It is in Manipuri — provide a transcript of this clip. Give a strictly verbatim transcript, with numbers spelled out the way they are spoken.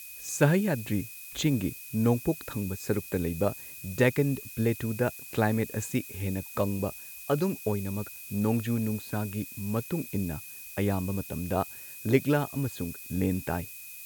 ꯁꯍꯌꯗ꯭ꯔꯤ ꯆꯤꯡꯒꯤ ꯅꯣꯡꯄꯣꯛ ꯊꯪꯕ ꯁꯔꯨꯛꯇ ꯂꯩꯕ ꯗꯦꯛꯀꯥꯟ ꯄ꯭ꯂꯦꯇꯨꯗ ꯀ꯭ꯂꯥꯏꯃꯦꯠ ꯑꯁꯤ ꯍꯦꯟꯅ ꯀꯪꯕ ꯑꯗꯨꯝ ꯑꯣꯏꯅꯃꯛ ꯅꯣꯡꯖꯨ ꯅꯨꯡꯁꯥꯒꯤ ꯃꯇꯨꯡ ꯏꯟꯅ ꯑꯌꯥꯝꯕ ꯃꯇꯝꯗ ꯂꯤꯛꯂꯥ ꯑꯃꯁꯨꯡ ꯂꯦꯟ ꯇꯥꯏ꯫